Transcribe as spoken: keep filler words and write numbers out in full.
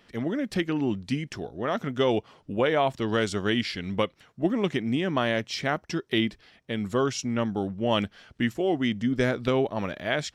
And we're going to take a little detour. We're not going to go way off the reservation, but we're going to look at Nehemiah chapter eight and verse number one. Before we do that, though, I'm going to ask